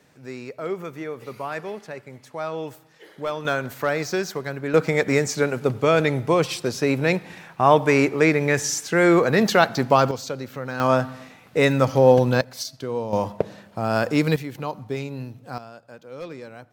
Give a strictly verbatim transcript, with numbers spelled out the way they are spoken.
the overview of the Bible, taking twelve well-known phrases. We're going to be looking at the incident of the burning bush this evening. I'll be leading us through an interactive Bible study for an hour in the hall next door. Uh, even if you've not been uh, at earlier